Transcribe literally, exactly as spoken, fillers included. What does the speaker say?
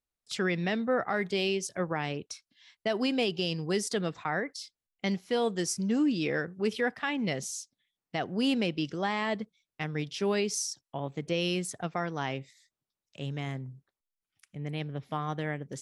to remember our days aright, that we may gain wisdom of heart and fill this new year with your kindness, that we may be glad and rejoice all the days of our life. Amen. In the name of the Father, and of the